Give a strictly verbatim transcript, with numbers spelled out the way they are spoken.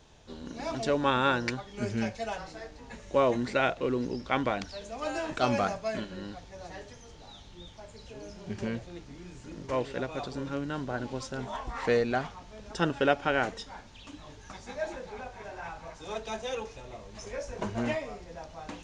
Andiamo mahani. Kwa umhla unkambani. Nkambani. Mhm. Ba ufela phakathi senhawe nambani nkosana. Fela. Uthanda ufela phakathi. Mhm.